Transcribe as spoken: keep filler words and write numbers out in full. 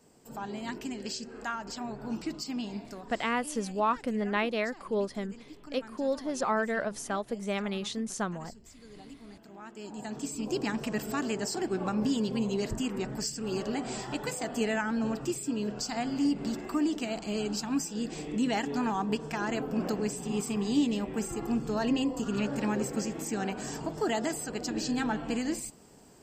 But as his walk in the night air cooled him, it cooled his ardor of self-examination somewhat. Di tantissimi tipi anche per farle da sole coi bambini, quindi divertirvi a costruirle, e queste attireranno moltissimi uccelli piccoli che eh, diciamo si divertono a beccare appunto questi semini o questi appunto alimenti che li metteremo a disposizione. Oppure adesso che ci avviciniamo al periodo estivo